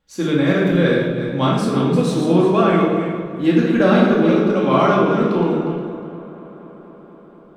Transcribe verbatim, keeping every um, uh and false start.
சில நேரத்துல மனசு ரொம்ப சோர்வா ஆயிடும். எதுக்குடா இந்த உலகத்துல வாழ தோணும்.